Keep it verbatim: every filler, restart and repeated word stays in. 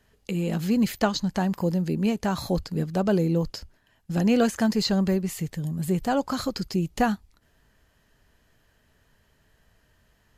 אבי נפטר שנתיים קודם, ואמי הייתה אחות, והיא עבדה בלילות, ואני לא הסכמתי להישאר עם בייביסיטרים, אז היא הייתה לוקחת אותי איתה.